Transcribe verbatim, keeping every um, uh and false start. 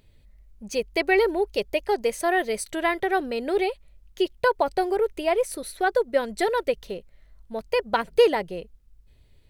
ଯେତେବେଳେ ମୁଁ କେତେକ ଦେଶର ରେଷ୍ଟୁରାଣ୍ଟର ମେନୁରେ କୀଟପତଙ୍ଗରୁ ତିଆରି ସୁସ୍ୱାଦୁ ବ୍ୟଞ୍ଜନ ଦେଖେ, ମୋତେ ବାନ୍ତି ଲାଗେ।